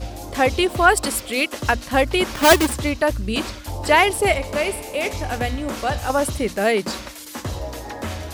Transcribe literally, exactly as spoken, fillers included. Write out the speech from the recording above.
Thirty first street आ thirty third स्ट्रीटक बीच चारि सए एकैस एट्थ एवेन्यू पर अवस्थित अछि।